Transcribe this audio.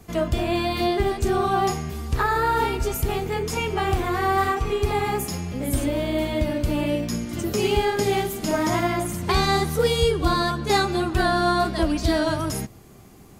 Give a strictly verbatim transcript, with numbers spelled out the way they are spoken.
Open the door, I just made them take my happiness. Is it okay to feel this blessed? As we walk down the road that we chose,